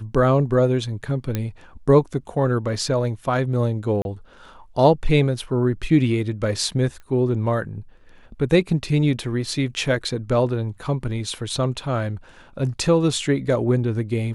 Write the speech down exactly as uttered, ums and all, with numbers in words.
Brown Brothers and Company broke the corner by selling five million dollars gold. All payments were repudiated by Smith, Gould and Martin, but they continued to receive checks at Belden and Companies for some time until the Street got wind of the game